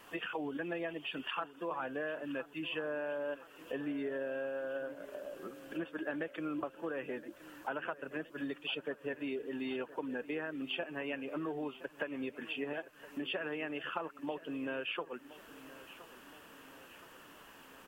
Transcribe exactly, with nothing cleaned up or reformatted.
يخول لنا يعني باش نتحدثوا على النتيجة اللي بالنسبة للأماكن المذكورة هذه، على خاطر بالنسبة للاكتشافات هذه اللي قمنا بها من شأنها يعني النهوض بالتنمية بالجهة، من شأنها يعني خلق موطن شغل